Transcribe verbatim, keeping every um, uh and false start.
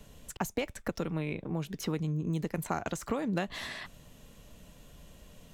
аспект, который мы, может быть, сегодня не до конца раскроем, да,